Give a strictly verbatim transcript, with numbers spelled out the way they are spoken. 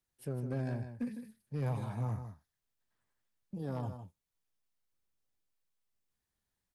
ですよね。いやー、いや